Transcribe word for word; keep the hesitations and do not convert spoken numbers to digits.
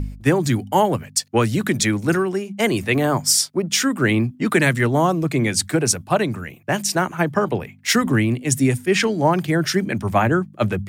They'll do all of it, while you can do literally anything else. With TruGreen, you can have your lawn looking as good as a putting green. That's not hyperbole. TruGreen is the official lawn care treatment provider of the